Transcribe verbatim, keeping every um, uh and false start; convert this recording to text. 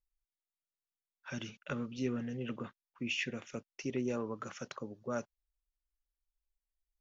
Hari ababyeyi bananirwa kwishyura fagitire yabo bagafatwa bugwate